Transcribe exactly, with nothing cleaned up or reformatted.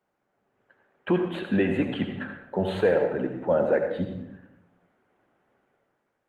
Toutes les équipes conservent les points acquis.